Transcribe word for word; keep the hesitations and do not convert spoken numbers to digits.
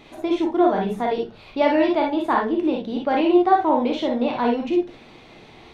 ते शुक्रवारी झाले। यावेळी त्यांनी सांगितले की परिणिता फाउंडेशनने आयोजित